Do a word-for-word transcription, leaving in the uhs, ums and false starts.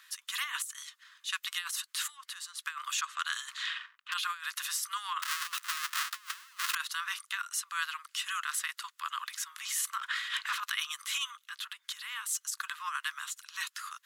gräs i. Köpte gräs för tvåtusen spänn och tjoffade i. Kanske var jag lite för snål. För efter en vecka så började de krulla sig i topparna och liksom vissna. Jag fattade ingenting. Jag trodde gräs skulle vara det mest lättskötta.